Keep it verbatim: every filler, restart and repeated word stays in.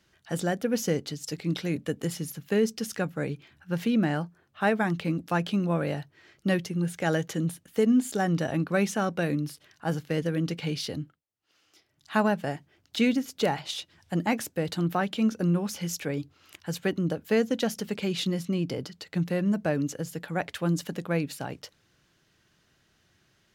has led the researchers to conclude that this is the first discovery of a female, high-ranking Viking warrior, noting the skeleton's thin, slender and gracile bones as a further indication. However, Judith Jesch, an expert on Vikings and Norse history, has written that further justification is needed to confirm the bones as the correct ones for the gravesite.